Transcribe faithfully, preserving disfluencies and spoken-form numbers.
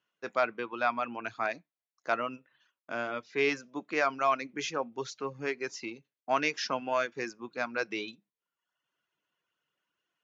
তে পারবে বলে আমার মনে হয়। কারণ আ Facebook এ আমরা অনেক বেশি অভ্যস্ত হয়ে গেছি। অনেক সময় Facebook এ আমরা দেই।